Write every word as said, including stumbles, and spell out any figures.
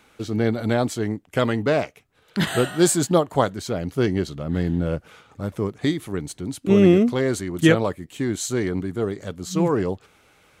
and then announcing coming back. But this is not quite the same thing, is it? I mean, uh, I thought he, for instance, pointing mm-hmm. at Clarsey would yep. sound like a Q C and be very adversarial.